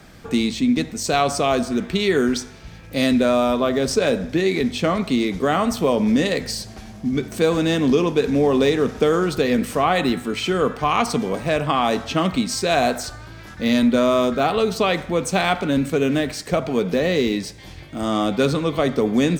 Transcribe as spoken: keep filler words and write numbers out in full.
These, you can get the south sides of the piers, and uh, like I said, big and chunky, a groundswell mix, m- filling in a little bit more later Thursday and Friday for sure, possible head-high chunky sets, and uh, that looks like what's happening for the next couple of days. Uh, doesn't look like the wind